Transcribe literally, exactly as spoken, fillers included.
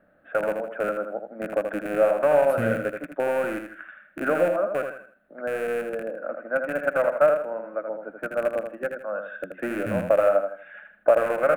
se habla mucho de mi continuidad o no sí. en el equipo y, y luego, bueno, pues eh, al final tienes que trabajar con la concepción de la plantilla, que no es sencillo, ¿no? Para, para lograr